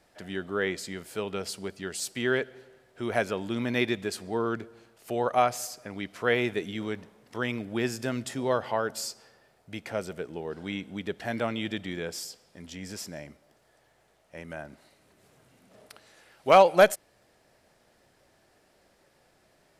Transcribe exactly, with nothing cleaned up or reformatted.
of your grace. You have filled us with your Spirit, who has illuminated this word for us, and we pray that you would bring wisdom to our hearts because of it, Lord. We, we depend on you to do this. In Jesus' name, amen. Well, let's